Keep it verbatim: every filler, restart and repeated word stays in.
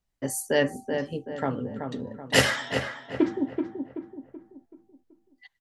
The, the, he probably, probably, probably.